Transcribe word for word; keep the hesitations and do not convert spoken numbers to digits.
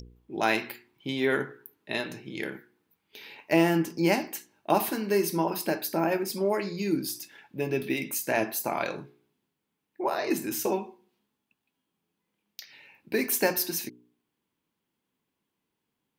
like here and here. And yet, often the small step style is more used than the big step style. Why is this so? Big step specific